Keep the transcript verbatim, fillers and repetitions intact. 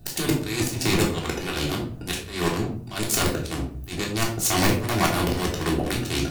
ഇത്തരം രജിസ്റ്റർ ചെയ്ത പ്രവൃത്തികളെല്ലാം നിഷ്ഠയോടും മനസ്സടക്കിയും തികഞ്ഞ സമർപ്പണ മനോഭാവത്തോടും കൂടി ചെയ്യുക.